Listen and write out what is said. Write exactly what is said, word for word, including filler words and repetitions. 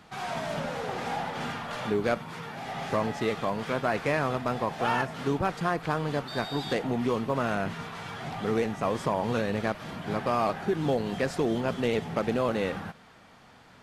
ดูครับกองเชียร์ของกระต่ายแก้วครับบางกอกกลาสดูภาพช้าอีกครั้งนะครับจากลูกเตะมุมโยนเข้ามาบริเวณเสาสองเลยนะครับแล้วก็ขึ้นมงแกสูงครับเนปาเปโนเนี่ย